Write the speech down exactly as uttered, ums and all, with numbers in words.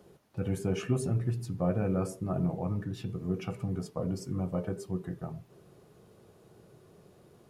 Dadurch sei schlussendlich zu beider Lasten eine ordentliche Bewirtschaftung des Waldes immer weiter zurückgegangen.